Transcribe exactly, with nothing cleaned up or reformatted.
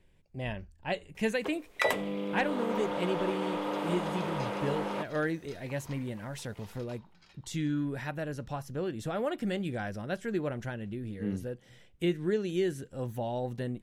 Man, I because I think I don't know that anybody is even built, or I guess maybe in our circle, for like to have that as a possibility. So I want to commend you guys on. That's really what I'm trying to do here. Mm. Is that it really is evolved, and